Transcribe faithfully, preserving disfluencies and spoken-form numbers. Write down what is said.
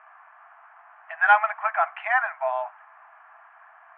And then I'm going to click on Cannonball.